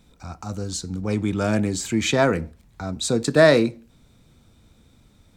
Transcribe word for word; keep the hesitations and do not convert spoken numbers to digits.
uh, others, and the way we learn is through sharing. Um, so today,